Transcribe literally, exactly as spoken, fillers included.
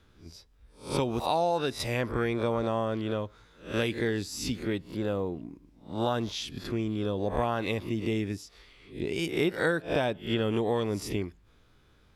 So with all the tampering going on, you know, Lakers' secret, you know, lunch between, you know, LeBron, Anthony Davis, it, it irked that, you know, New Orleans team.